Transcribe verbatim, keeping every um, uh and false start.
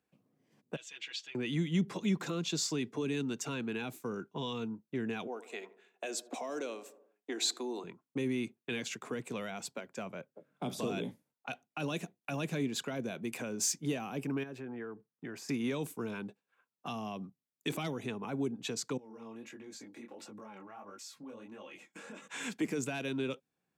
That's interesting that you you put, you consciously put in the time and effort on your networking as part of your schooling, maybe an extracurricular aspect of it. Absolutely. I, I like I like how you describe that because yeah, I can imagine your your C E O friend. Um, if I were him, I wouldn't just go around introducing people to Brian Roberts willy nilly because that ended up